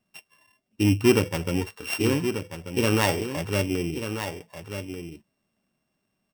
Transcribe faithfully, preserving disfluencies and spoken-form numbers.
Pintura per demostració, era nou el Drac Nini.